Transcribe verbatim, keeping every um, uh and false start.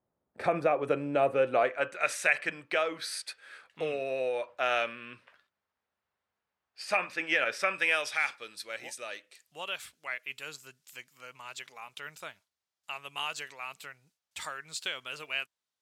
comes out with another, like, a, a second ghost, or um, something, you know, something else happens where he's what, like... What if, wait, he does the, the, the magic lantern thing, and the magic lantern turns to him as it went,